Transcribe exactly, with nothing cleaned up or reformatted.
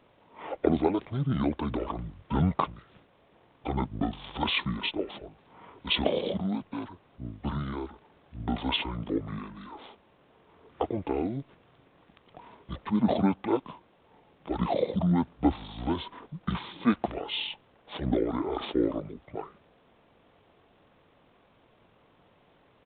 Alhoewel ek nie die hele tyd daaraan dink nie, kan ek bewus wees daarvan. Dis 'n groter, breër bewussyn waarmee jy leef. Ek onthou die tweede groot plek waar die groot bewus effek was van daardie ervaring op my.